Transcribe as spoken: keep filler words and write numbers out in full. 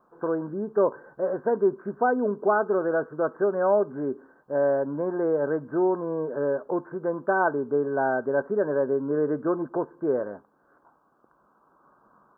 nostro invito. Eh, senti, ci fai un quadro della situazione oggi eh, nelle regioni eh, occidentali della, della Siria, nelle, nelle regioni costiere?